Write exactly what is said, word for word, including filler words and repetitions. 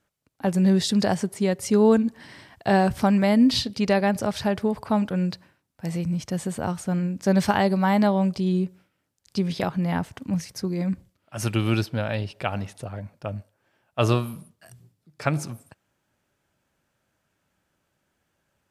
also eine bestimmte Assoziation äh, von Mensch, die da ganz oft halt hochkommt und weiß ich nicht, das ist auch so, ein, so eine Verallgemeinerung, die, die mich auch nervt, muss ich zugeben. Also du würdest mir eigentlich gar nichts sagen dann. Also kannst